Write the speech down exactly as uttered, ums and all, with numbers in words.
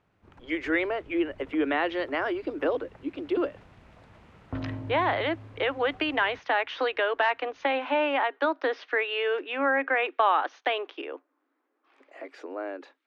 You dream it, you, if you imagine it now, you can build it. You can do it. Yeah, it, it would be nice to actually go back and say, hey, I built this for you. You were a great boss. Thank you. Excellent.